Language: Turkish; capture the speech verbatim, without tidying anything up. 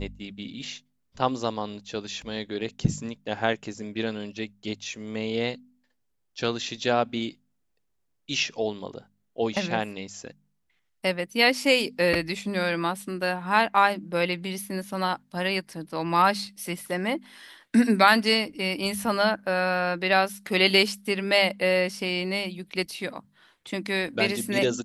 dediği bir iş. Tam zamanlı çalışmaya göre kesinlikle herkesin bir an önce geçmeye çalışacağı bir iş olmalı. O iş her Evet. neyse. Evet ya şey e, düşünüyorum aslında her ay böyle birisinin sana para yatırdı o maaş sistemi bence e, insanı e, biraz köleleştirme e, şeyini yükletiyor. Çünkü Bence birisine birazı